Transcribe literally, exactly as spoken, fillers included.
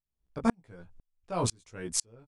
A banker. That was his trade, sir.